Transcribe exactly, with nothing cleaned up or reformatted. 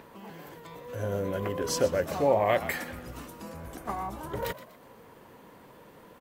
And I need to set my clock.